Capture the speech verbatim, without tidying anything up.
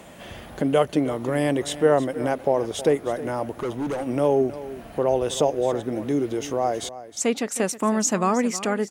conducting a grand experiment in that part of the state right now because we don't know what all this salt water is going to do to this rice. Sachuk says farmers have already started